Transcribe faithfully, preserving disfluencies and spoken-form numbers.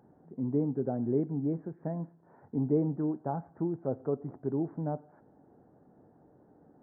indem du dein Leben Jesus schenkst, indem du das tust, was Gott dich berufen hat.